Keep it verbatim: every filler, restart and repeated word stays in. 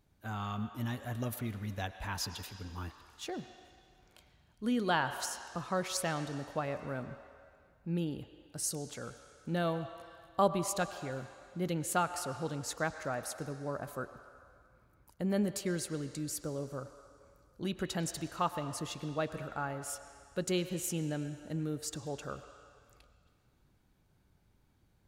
Um, and I, I'd love for you to read that passage if you wouldn't mind. Sure. Lee laughs, a harsh sound in the quiet room. Me, a soldier. No, I'll be stuck here, knitting socks or holding scrap drives for the war effort. And then the tears really do spill over. Lee pretends to be coughing so she can wipe at her eyes, but Dave has seen them and moves to hold her.